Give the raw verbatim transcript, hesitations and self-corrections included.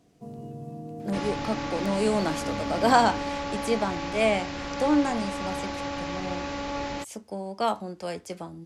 のかっこのような人とかが一番で、どんなに忙しくてもそこが本当は一番